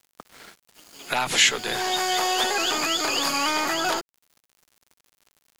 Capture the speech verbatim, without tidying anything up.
رفع شده.